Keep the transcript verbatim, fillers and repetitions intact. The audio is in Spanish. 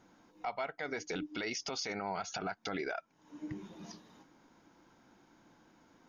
Abarca desde el Pleistoceno hasta la actualidad.